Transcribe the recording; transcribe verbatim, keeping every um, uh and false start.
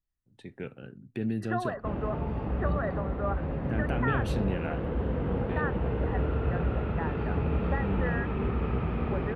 这个边边角角。收尾动作，收尾动作。但是大面是你来的。大面还是比较简单的，但是我觉得